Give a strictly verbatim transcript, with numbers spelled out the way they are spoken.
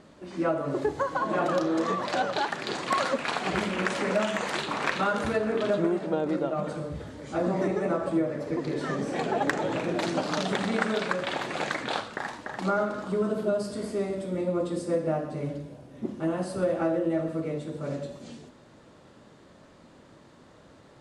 Jadono. Jadono. झूठ मैं भी था. I hope they live up to your expectations. Ma'am, you were the first to say to me what you said that day, and I swear I will never forget you for it.